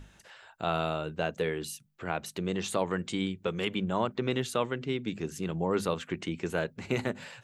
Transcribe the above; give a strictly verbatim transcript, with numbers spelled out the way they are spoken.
uh, that there's perhaps diminished sovereignty, but maybe not diminished sovereignty, because, you know, Morozov's critique is that